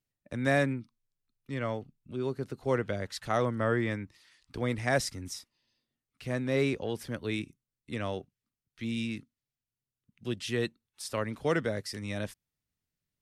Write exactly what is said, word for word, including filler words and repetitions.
And then, you know, we look at the quarterbacks, Kyler Murray and Dwayne Haskins. Can they ultimately, you know, be legit starting quarterbacks in the N F L?